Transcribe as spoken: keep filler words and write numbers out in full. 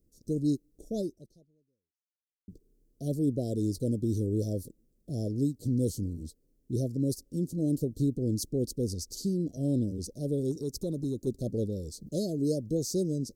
It's going to be quite a couple of days. Everybody is going to be here. We have uh, league commissioners. We have the most influential people in sports business, team owners. Ever. It's going to be a good couple of days. And we have Bill Simmons